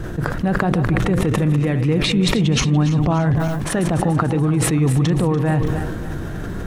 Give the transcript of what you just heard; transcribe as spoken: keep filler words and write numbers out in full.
Në katër pikë tetëdhjetë e tre miliardë lekë ishte gjashtë muaj më parë, sa i takon kategorisë jo buxhetorëve.